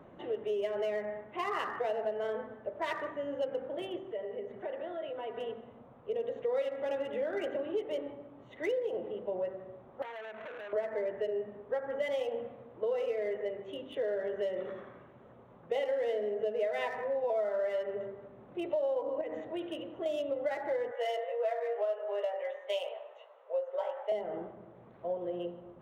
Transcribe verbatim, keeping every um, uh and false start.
would be on their path rather than on the practices of the police, and his credibility might be, you know, destroyed in front of a jury. So he had been screening people with prior records and representing lawyers and teachers and veterans of the Iraq War and people who had squeaky clean records and who everyone would understand was like them, only